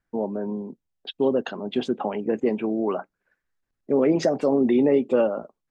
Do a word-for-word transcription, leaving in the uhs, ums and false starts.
我们说的可能就是同一个建筑物了。因为我印象中离那个